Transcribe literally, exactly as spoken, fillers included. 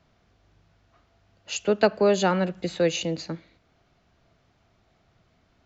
что такое жанр песочница